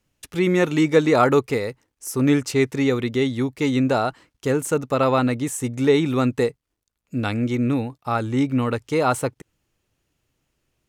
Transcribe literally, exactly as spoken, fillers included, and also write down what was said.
Premier legally ಆಡೋಕೆ ಸುನಿಲ್ ಛೇತ್ರಿಯವ್ರಿಗೆ ಯು.ಕೆ.ಯಿಂದ ಕೆಲ್ಸದ್ ಪರವಾನಗಿ ಸಿಗ್ಲೇ ಇಲ್ವಂತೆ. ನಂಗಿನ್ನು ಆ ಲೀಗ್ ನೋಡಕ್ಕೇ ಆಸಕ್ತಿ.